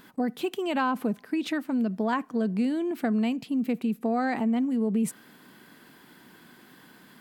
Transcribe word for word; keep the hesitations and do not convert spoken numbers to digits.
We're kicking it off with Creature from the Black Lagoon from nineteen fifty-four, and then we will be